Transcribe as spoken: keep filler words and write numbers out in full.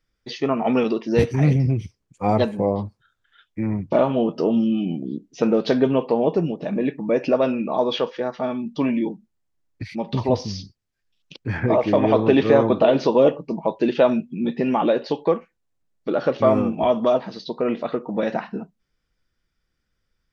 مفيش فينا، انا عمري ما دقت زيه في حياتي بجد. عارفه. مم. فاهم؟ وتقوم سندوتشات جبنه بطماطم وتعمل لي كوبايه لبن اقعد اشرب فيها، فاهم؟ طول اليوم ما بتخلصش. آه، كمية فبحط لي فيها، كنت محترمة. عيل صغير كنت بحط لي فيها مئتين معلقه سكر في الاخر، آه. فاهم؟ اقعد بقى الحس السكر اللي في اخر الكوبايه تحت ده.